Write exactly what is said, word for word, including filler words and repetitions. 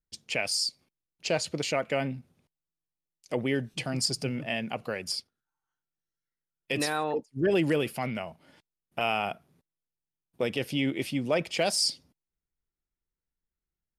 chess. Chess with a shotgun, a weird turn system, and upgrades. It's, now, it's really, really fun though. Uh, like if you if you like chess,